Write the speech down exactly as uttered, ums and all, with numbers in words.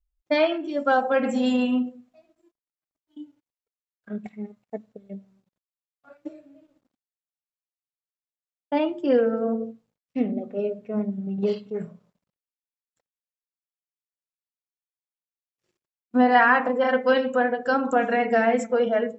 Thank you papad ji. Thank you. लगे क्यों video क्यों मेरा आठ हजार कोइन पर कम पड़ रहा है गाइस, कोई हेल्प